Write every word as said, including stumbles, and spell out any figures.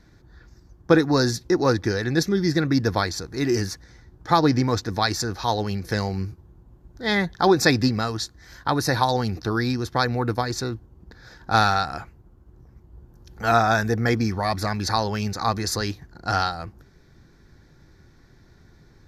But it was, it was good. And this movie is going to be divisive. It is probably the most divisive Halloween film. Eh, I wouldn't say the most. I would say Halloween three was probably more divisive. Uh, uh, and then maybe Rob Zombie's Halloween's, obviously. Uh,